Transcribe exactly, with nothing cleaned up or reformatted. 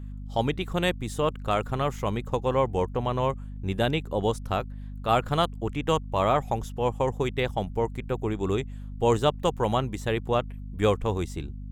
সমিতিখনে পিছত কাৰখানাৰ শ্ৰমিকসকলৰ বৰ্তমানৰ নিদানিক অৱস্থাক কাৰখানাত অতীতত পাৰাৰ সংস্পৰ্শৰ সৈতে সম্পৰ্কিত কৰিবলৈ পৰ্যাপ্ত প্ৰমাণ বিচাৰি পোৱাত ব্যৰ্থ হৈছিল।